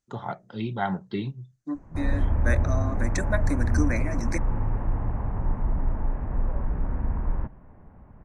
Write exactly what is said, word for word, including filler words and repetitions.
Câu hỏi ý ba một tiếng. Ok. Vậy, ờ, vậy trước mắt thì mình cứ vẽ ra những cái